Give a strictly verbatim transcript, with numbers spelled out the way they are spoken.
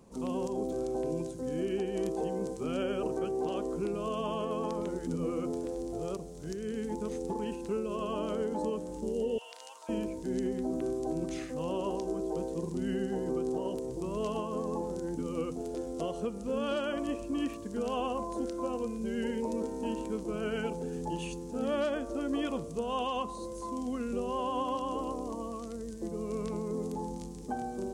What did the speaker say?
Kaut und geht im Werk der Kleine, der Peter spricht leise vor sich hin und schaut betrübt auf beide. Ach, wenn ich nicht gar zu vernünftig wär, ich täte mir was zu leid.